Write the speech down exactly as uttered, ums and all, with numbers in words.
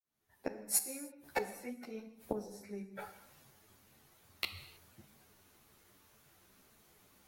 It seemed the city was asleep.